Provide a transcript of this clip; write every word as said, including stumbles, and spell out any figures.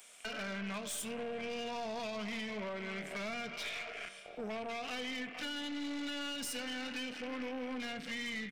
نصر الله والفتح ورأيت الناس يدخلون في